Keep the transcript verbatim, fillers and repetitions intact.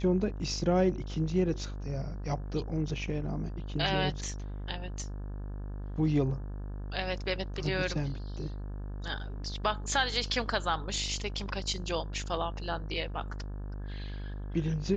pozisyonda İsrail ikinci yere çıktı ya. Yaptığı onca şeye rağmen ikinci yere Evet, çıktı. evet. Bu yıl. Evet, evet Ha, biliyorum. geçen bitti. Ha, bak sadece kim kazanmış, işte kim kaçıncı olmuş falan filan diye baktım. Birinci